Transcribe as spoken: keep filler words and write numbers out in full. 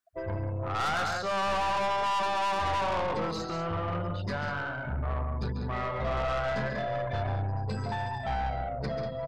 I saw the sunshine on my life.